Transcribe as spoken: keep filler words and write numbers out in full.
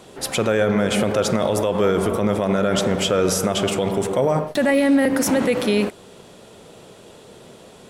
Sprzedajemy świąteczne ozdoby wykonywane ręcznie przez naszych członków koła. Sprzedajemy kosmetyki.